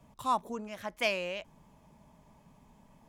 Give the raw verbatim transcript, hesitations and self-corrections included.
ขอบคุณไงคะเจ๊